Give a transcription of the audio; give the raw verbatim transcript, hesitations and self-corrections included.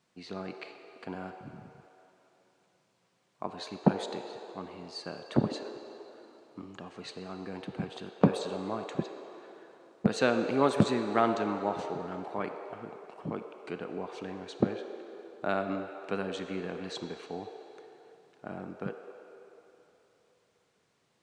He's like gonna obviously post it on his uh, Twitter, and obviously I'm going to post it, post it on my Twitter. But um, he wants me to do random waffle, and I'm quite I'm quite good at waffling, I suppose. Um, for those of you that have listened before, um, but